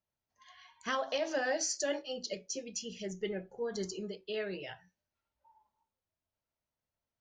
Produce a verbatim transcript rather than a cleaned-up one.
However, Stone Age activity has been recorded in the area.